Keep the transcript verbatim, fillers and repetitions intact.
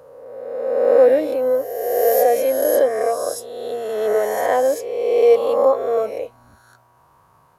Por último, los asientos son rojos, individualizados y de tipo mote.